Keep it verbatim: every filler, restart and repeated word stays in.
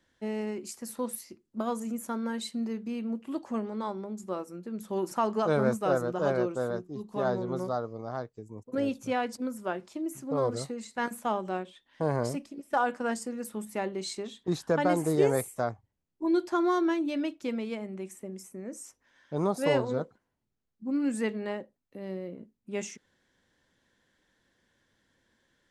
Ee, işte sos bazı insanlar şimdi bir mutluluk hormonu almamız lazım değil mi? So- Evet, salgılatmamız lazım evet, daha evet, doğrusu evet. mutluluk İhtiyacımız hormonunu. var buna. Herkesin Buna ihtiyacı var. ihtiyacımız var. Kimisi bunu Doğru. alışverişten sağlar. Hı hı. İşte kimisi arkadaşlarıyla sosyalleşir. İşte Hani ben de siz yemekten. bunu tamamen yemek yemeye endekslemişsiniz E nasıl ve o- olacak? bunun üzerine e, yaşıyorsunuz.